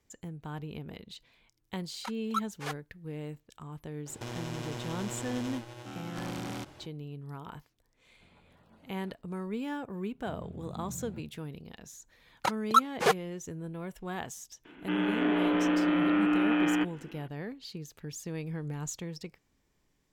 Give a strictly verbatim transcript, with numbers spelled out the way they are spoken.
and body image. And she has worked with authors Anita Johnson and Janine Roth. And Maria Repo will also be joining us. Maria is in the Northwest, and we went to hypnotherapy school together. She's pursuing her master's degree